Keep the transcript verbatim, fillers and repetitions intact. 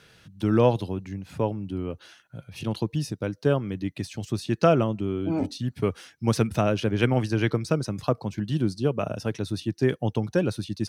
de l'ordre d'une forme de euh, philanthropie, c'est pas le terme, mais des questions sociétales hein, de, mmh. du type. Euh, moi, ça me, je l'avais jamais envisagé comme ça, mais ça me frappe quand tu le dis de se dire, bah, c'est vrai que la société en tant que telle, la société